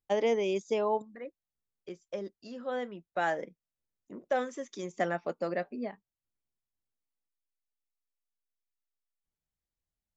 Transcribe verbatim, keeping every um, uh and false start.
padre de ese hombre es el hijo de mi padre. Entonces, ¿quién está en la fotografía?